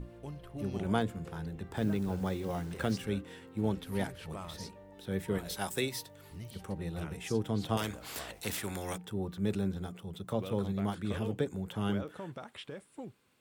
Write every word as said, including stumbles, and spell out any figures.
your water management plan, and depending on where you are in the country, you want to react to what you see. So if you're in the southeast, you're probably a little bit short on time. If you're more up towards the Midlands and up towards the Cotswolds, then you might be have a bit more time. Welcome back, Steffel.